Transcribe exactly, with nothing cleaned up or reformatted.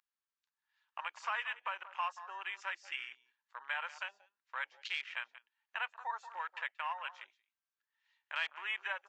I'm excited by the possibilities I see for medicine, for education, and of course for technology. And I believe that